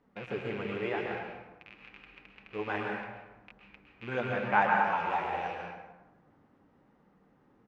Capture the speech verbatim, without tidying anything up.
หนังสือพิมพ์วันนี้หรือยังรู้ไหมเรื่องนั้นกลายเป็นข่าวใหญ่แล้ว